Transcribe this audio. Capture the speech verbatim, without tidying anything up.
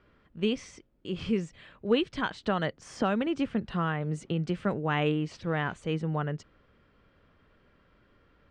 This is, we've touched on it so many different times in different ways throughout season one and two.